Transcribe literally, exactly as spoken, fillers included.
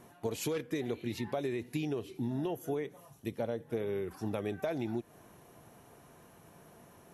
Por suerte, en los principales destinos no fue de carácter fundamental ni mucho.